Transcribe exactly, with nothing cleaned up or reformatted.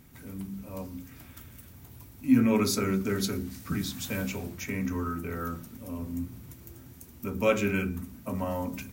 And um, you'll notice there, there's a pretty substantial change order there. Um, the budgeted amount